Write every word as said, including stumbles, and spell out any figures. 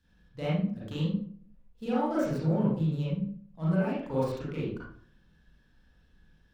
Then, again, he offers his own opinion on the right course to take.